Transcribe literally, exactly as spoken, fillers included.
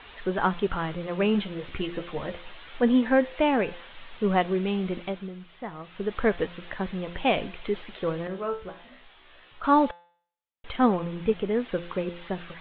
was occupied in arranging this piece of wood when he heard Fairy, who had remained in Edmund's cell for the purpose of cutting a peg to secure their rope ladder, called in a tone indicative of great suffering.